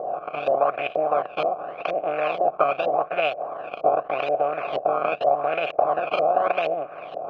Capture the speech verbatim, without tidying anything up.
नहीं